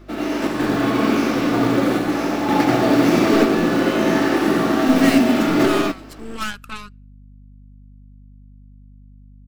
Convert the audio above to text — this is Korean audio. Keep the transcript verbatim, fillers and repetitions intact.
정말 그